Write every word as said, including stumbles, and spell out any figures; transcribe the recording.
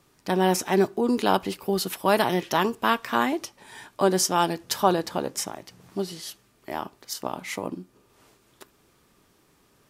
dann war das eine unglaublich große Freude, eine Dankbarkeit und es war eine tolle, tolle Zeit. Muss ich, ja, das war schon